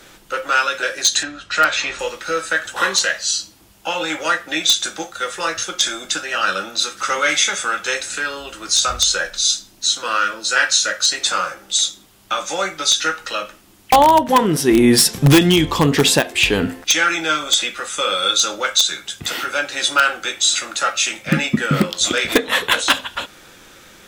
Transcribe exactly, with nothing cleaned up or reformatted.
But Malaga is too trashy for the perfect princess. Ollie White needs to book a flight for two to the islands of Croatia for a date filled with sunsets, smiles at sexy times. Avoid the strip club. Are onesies the new contraception? Jerry knows he prefers a wetsuit to prevent his man bits from touching any girl's lady boobs.